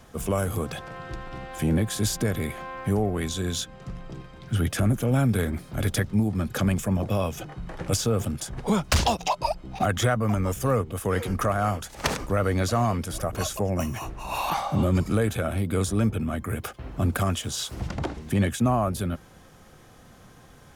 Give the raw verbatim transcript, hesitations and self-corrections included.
The Flyhood. Phoenix is steady. He always is. As we turn at the landing, I detect movement coming from above. A servant. I jab him in the throat before he can cry out, grabbing his arm to stop his falling. A moment later, he goes limp in my grip, unconscious. Phoenix nods in a